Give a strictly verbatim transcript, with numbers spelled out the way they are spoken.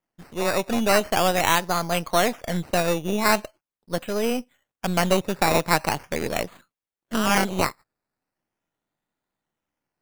we're opening doors to Elevate Ag's online course, and so we have literally a Monday through Friday podcast for you guys. Um, yeah.